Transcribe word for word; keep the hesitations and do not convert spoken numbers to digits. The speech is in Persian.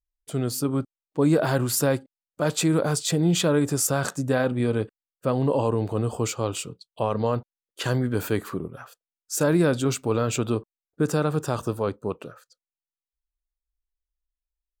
تونسته بود با یه عروسک بچه‌ای رو از چنین شرایط سختی در بیاره و اونو آروم کنه خوشحال شد. آرمان کمی به فکر فرو رفت. سریع از جاش بلند شد و به طرف تخت وایت بورد رفت.